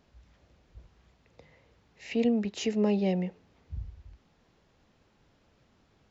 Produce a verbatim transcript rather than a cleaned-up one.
фильм бичи в майами